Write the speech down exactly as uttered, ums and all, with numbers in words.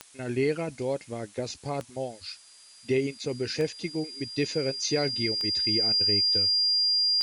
Einer seiner Lehrer dort war Gaspard Monge, der ihn zur Beschäftigung mit Differentialgeometrie anregte.